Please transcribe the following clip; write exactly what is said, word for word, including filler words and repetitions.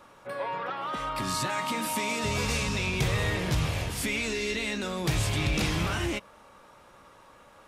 Cause I can feel it in the air, feel it in the whiskey in my hand.